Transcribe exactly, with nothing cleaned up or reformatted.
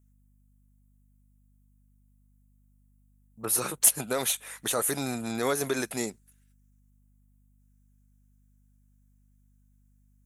بالظبط. ده مش مش عارفين نوازن بين الاتنين.